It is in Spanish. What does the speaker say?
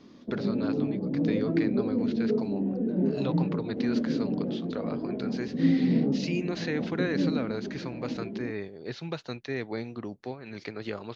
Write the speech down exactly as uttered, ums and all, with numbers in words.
personas, lo único que te digo que no me gusta es como lo comprometidos que son con su trabajo. Entonces, sí, no sé, fuera de eso, la verdad es que son bastante, es un bastante buen grupo en el que nos llevamos